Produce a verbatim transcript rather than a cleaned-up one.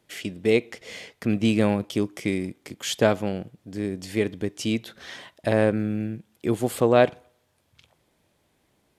feedback, que me digam aquilo que, que gostavam de, de ver debatido. Um, eu vou falar